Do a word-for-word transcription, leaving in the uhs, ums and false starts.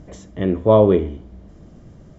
and Huawei.